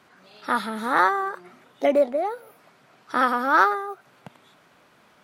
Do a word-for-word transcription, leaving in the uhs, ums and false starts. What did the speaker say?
Ha ha ha. Ha ha ha.